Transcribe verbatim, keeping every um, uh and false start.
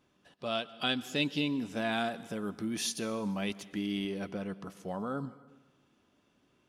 But I'm thinking that the Robusto might be a better performer.